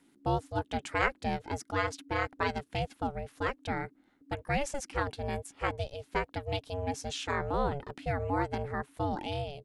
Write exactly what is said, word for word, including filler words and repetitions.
Both looked attractive as glassed back by the faithful reflector, but Grace's countenance had the effect of making Missus Charmont appear more than her full age.